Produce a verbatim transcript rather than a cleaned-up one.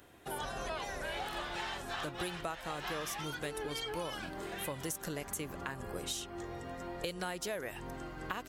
The Bring Back Our Girls movement was born from this collective anguish. In Nigeria,